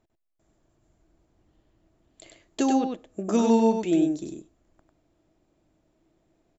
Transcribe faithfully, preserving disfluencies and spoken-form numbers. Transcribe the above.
тут глупенький